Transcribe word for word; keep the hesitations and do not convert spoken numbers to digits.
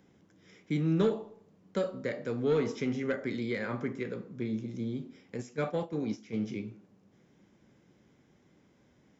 He noted that the world is changing rapidly and unpredictably, and Singapore too is changing.